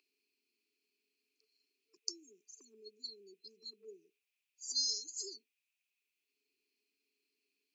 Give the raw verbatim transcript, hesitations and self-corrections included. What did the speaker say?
Кто самый главный пиздобол? Сиси?